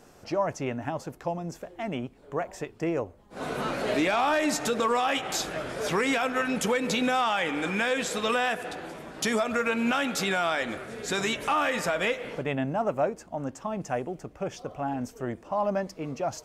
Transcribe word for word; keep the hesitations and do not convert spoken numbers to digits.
Majority in the House of Commons for any Brexit deal. The ayes to the right, three hundred and twenty-nine. The noes to the left, two hundred and ninety-nine. So the ayes have it. But in another vote on the timetable to push the plans through Parliament in just